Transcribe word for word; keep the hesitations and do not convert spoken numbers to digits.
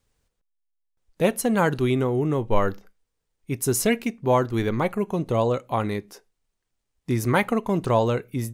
That's an Arduino Uno board. It's a circuit board with a microcontroller on it. This microcontroller is